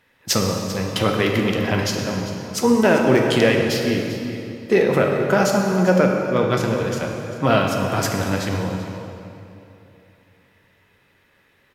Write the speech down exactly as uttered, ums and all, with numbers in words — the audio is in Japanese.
そのキャバクラ行くみたいな話とかもそんな俺嫌いだし、でほらお母さん方はお母さん方でさ、まあそのバスケの話も